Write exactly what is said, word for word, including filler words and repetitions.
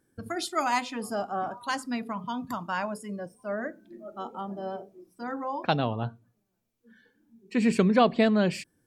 The first row actually is a, a classmate from Hong Kong, but I was in the third, uh, on the third row. 看到我了。这是什么照片呢？